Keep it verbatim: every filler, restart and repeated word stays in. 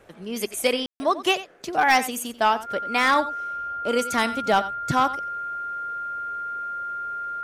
of Music City. We'll get to our S E C thoughts, but now it is time to talk